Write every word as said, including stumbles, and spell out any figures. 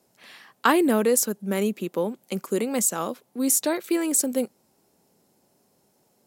I notice with many people, including myself, we start feeling something